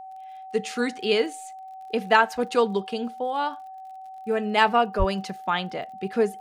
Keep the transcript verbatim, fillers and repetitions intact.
The truth is, if that's what you're looking for, you're never going to find it, because